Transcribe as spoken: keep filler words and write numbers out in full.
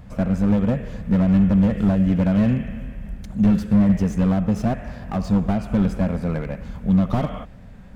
Terres de l'Ebre, demanant també l'alliberament dels peatges de l'A P set al seu pas per les Terres de l'Ebre. Un acord